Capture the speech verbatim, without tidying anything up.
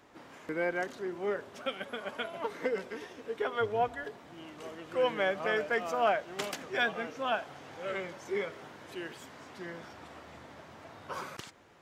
That actually worked. It kept my walker? Yeah, cool, man. Th right, thanks all right. a lot. You're welcome. Yeah, all thanks right. a lot. All right, see ya. Cheers. Cheers.